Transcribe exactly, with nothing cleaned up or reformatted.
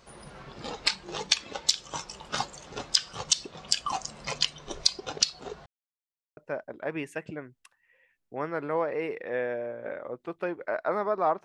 الابي سكلم، وانا اللي هو ايه آه قلت له طيب انا بقى اللي عرضت